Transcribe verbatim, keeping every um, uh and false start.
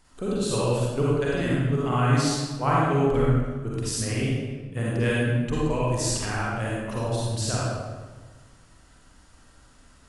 Put us off looked at him with eyes wide open with dismay, and then took off his cap and crossed himself.